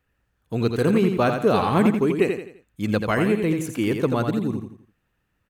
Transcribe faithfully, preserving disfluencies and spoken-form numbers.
உங்க திறமையை பார்த்து ஆடி போயிட்டேன். இந்த பழைய டைல்ஸுக்கு ஏத்த மாதிரி ஒரு